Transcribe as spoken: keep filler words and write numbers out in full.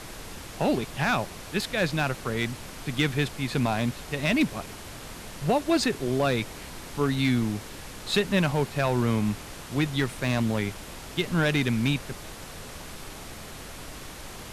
Holy cow, this guy's not afraid to give his peace of mind to anybody. What was it like for you sitting in a hotel room with your family, getting ready to meet the